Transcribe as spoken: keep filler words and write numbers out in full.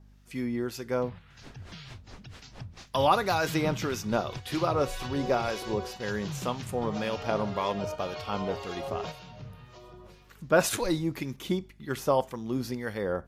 a few years ago? A lot of guys, the answer is no. Two out of three guys will experience some form of male pattern baldness by the time they're thirty-five. The best way you can keep yourself from losing your hair